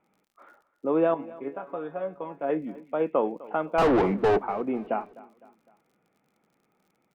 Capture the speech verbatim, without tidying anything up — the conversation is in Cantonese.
老友唔記得去香港仔源輝道參加緩步跑練習